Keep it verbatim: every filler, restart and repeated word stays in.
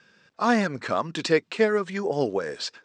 I am come to take care of you always,